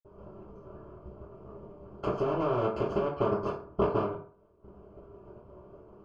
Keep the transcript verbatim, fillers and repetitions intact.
Que sea, que sea corto, mejor.